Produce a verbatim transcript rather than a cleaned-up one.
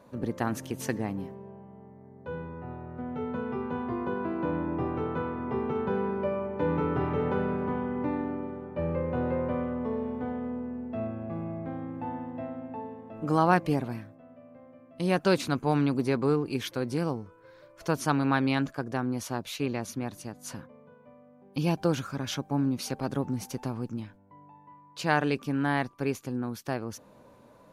британские цыгане. Глава первая. Я точно помню, где был и что делал в тот самый момент, когда мне сообщили о смерти отца. Я тоже хорошо помню все подробности того дня. Чарли Киннайрт пристально уставился